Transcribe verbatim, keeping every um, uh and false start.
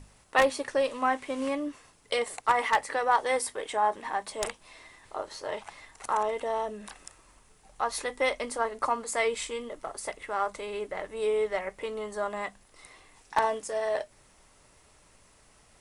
Basically, in my opinion, if I had to go about this, which I haven't had to, obviously, I'd um, I'd slip it into like a conversation about sexuality, their view, their opinions on it, and uh,